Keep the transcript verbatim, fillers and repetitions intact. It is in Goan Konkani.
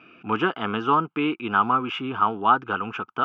म्हज्या अमेझॉन पे इनामां विशीं हांव वाद घालूंक शकता?